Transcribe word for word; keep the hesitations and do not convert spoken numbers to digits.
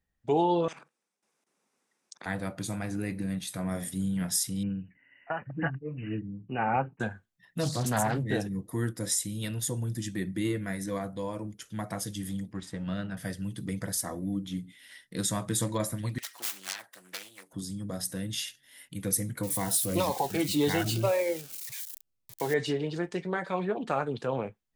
Boa. Aí tem uma pessoa mais elegante, toma vinho assim. Bebê mesmo. Nada, Não, posso passar nada. mesmo. Eu curto assim. Eu não sou muito de beber, mas eu adoro tipo uma taça de vinho por semana. Faz muito bem pra saúde. Eu sou uma pessoa que gosta muito de cozinhar também. Eu cozinho bastante. Então sempre que eu faço aí Não, qualquer em dia a gente casa. vai. Qualquer dia a gente vai ter que marcar um jantar, então, é.